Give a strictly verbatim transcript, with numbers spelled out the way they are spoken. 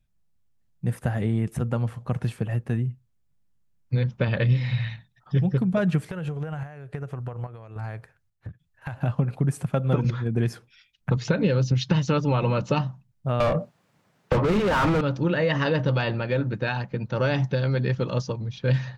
نفتح ايه؟ تصدق ما فكرتش في الحتة دي. نفتح ايه؟ ممكن بقى نشوف لنا شغلنا حاجة كده في البرمجة ولا حاجة. ونكون استفدنا طب اللي بندرسه. طب ثانية بس، مش بتاع حسابات ومعلومات صح؟ اه. طب ايه يا عم، ما تقول اي حاجة تبع المجال بتاعك، انت رايح تعمل ايه في القصب؟ مش فاهم.